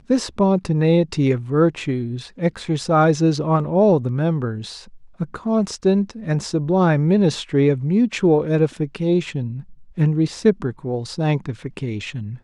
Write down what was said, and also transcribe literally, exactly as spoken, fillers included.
This spontaneity of virtues exercises on all the members a constant and sublime ministry of mutual edification and reciprocal sanctification.